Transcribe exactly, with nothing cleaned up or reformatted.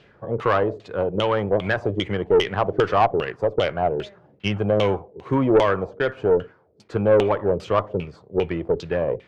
from Christ, uh, knowing what message you communicate and how the church operates. That's why it matters. You need to know who you are in the Scripture to know what your instructions will be for today.